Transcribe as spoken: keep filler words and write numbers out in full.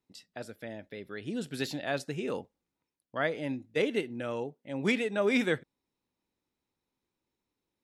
as a fan favorite. He was positioned as the heel, right? And they didn't know, and we didn't know either.